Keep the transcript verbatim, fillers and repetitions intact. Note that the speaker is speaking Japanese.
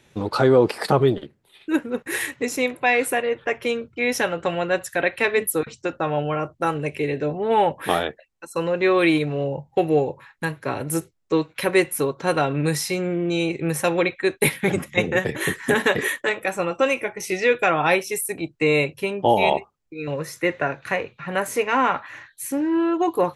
の会話を聞くために。で、心配された研究者の友達からキャベツを一玉もらったんだけれども、はい。その料理もほぼなんかずっとキャベツをただ無心にむさぼり食ってるみたいな。なんかそのとにかくシジュウカラを愛しすぎて研究ああ。をしてたかい話がすごく